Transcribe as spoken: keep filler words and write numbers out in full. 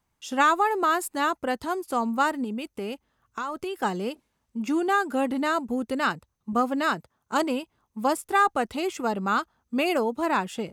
શ્રાવણ માસના પ્રથમ સોમવાર નિમિત્તે આવતીકાલે જૂનાગઢના ભૂતનાથ, ભવનાથ અને વસ્ત્રાપથેશ્વરમાં મેળો ભરાશે.